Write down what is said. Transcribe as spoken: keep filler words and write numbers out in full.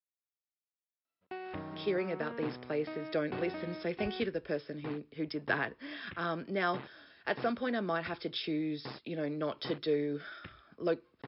hearing about these places don't listen. So thank you to the person who, who did that. Um, now, at some point I might have to choose, you know, not to do, like,